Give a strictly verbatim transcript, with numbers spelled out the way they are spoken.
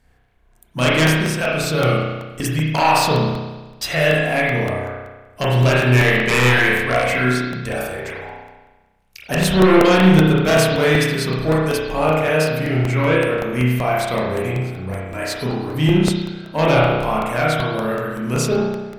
My guest this episode is the awesome Ted Aguilar of legendary Bay Area Thrashers Death Angel. I just want to remind you that the best ways to support this podcast if you enjoy it are to leave five-star ratings and write nice little reviews on Apple Podcasts or wherever you listen.